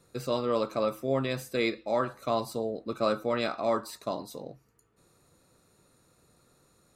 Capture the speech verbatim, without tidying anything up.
is under the California State Art Council, the California Arts Council.